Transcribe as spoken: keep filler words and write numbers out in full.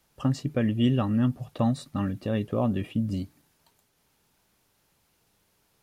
Principale ville en importance dans le territoire de Fidji.